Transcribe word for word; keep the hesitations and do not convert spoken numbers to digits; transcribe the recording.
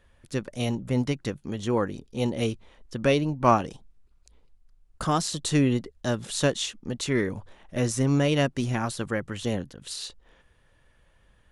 and vindictive majority in a debating body constituted of such material as then made up the House of Representatives.